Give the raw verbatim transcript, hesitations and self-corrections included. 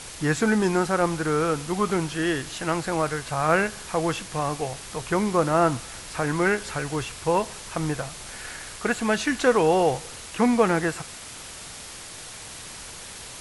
예수를 믿는 사람들은 누구든지 신앙생활을 잘 하고 싶어하고 또 경건한 삶을 살고 싶어 합니다. 그렇지만 실제로 경건하게 사